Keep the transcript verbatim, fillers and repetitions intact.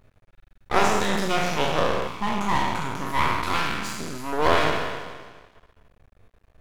As an international hub, Hong Kong can provide guidance to the variety